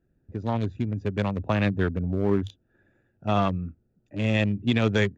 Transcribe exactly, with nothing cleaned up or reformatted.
As long as humans have been on the planet, there have been wars. Um, and, you know, the